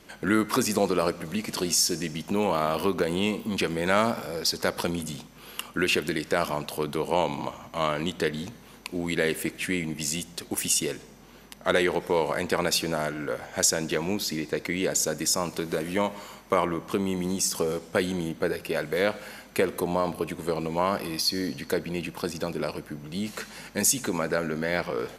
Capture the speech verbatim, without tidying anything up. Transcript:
Le président de la République, Idriss Déby Itno, a regagné N'Djamena euh, cet après-midi. Le chef de l'État rentre de Rome, en Italie, où il a effectué une visite officielle. À l'aéroport international Hassan Diamous, il est accueilli à sa descente d'avion par le Premier ministre Payimi Padaké Albert, quelques membres du gouvernement et ceux du cabinet du président de la République, ainsi que Madame le maire